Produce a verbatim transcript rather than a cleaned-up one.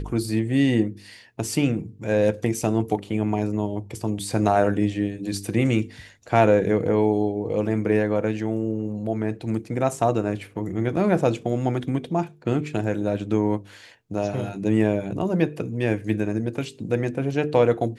Inclusive, assim, é, pensando um pouquinho mais na questão do cenário ali de, de streaming, cara, eu, eu, eu lembrei agora de um momento muito engraçado, né? Tipo, não engraçado, tipo, um momento muito marcante, na realidade, do, da, Sim. da minha, não da minha, da minha vida, né? Da minha, traje- da minha trajetória